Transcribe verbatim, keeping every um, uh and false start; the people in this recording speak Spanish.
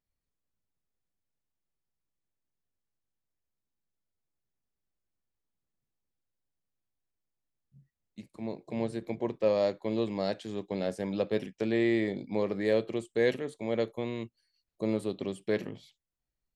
¿Y cómo, cómo se comportaba con los machos o con las hembras? ¿La perrita le mordía a otros perros? ¿Cómo era con, con los otros perros?